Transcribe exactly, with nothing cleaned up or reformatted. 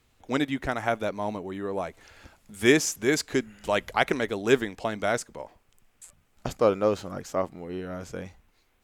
When did you kind of have that moment where you were like, this this could, like, I can make a living playing basketball? I started noticing, like, sophomore year, I'd say.